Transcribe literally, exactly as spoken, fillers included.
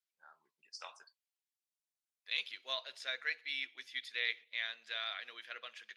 um, we can get started. Thank you. Well, it's uh, great to be with you today, and uh, I know we've had a bunch of good